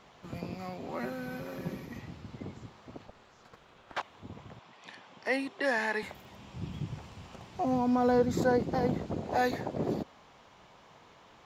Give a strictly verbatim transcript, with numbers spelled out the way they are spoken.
away. Hey, daddy. Oh, my lady say, hey, hey.